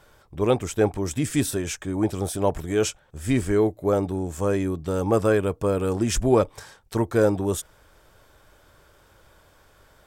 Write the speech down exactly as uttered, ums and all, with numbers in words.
durante os tempos difíceis que o internacional português viveu quando veio da Madeira para Lisboa, trocando a